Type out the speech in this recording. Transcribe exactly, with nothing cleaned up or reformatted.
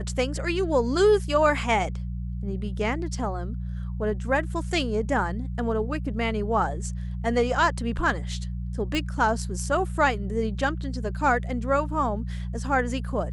things or you will lose your head." And he began to tell him what a dreadful thing he had done, and what a wicked man he was, and that he ought to be punished, till Big Klaus was so frightened that he jumped into the cart and drove home as hard as he could.